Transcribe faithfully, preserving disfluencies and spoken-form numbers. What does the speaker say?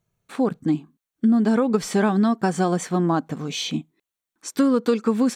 комфортной, но дорога все равно оказалась выматывающей. Стоило только высунуть